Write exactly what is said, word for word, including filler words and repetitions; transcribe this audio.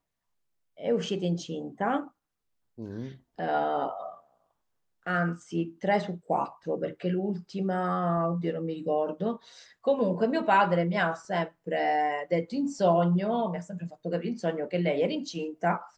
è uscita incinta, mm. uh, anzi tre su quattro, perché l'ultima, oddio non mi ricordo. Comunque mio padre mi ha sempre detto in sogno, mi ha sempre fatto capire in sogno che lei era incinta